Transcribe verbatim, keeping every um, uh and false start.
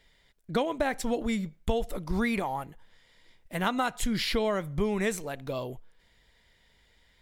Going back to what we both agreed on, and I'm not too sure if Boone is let go,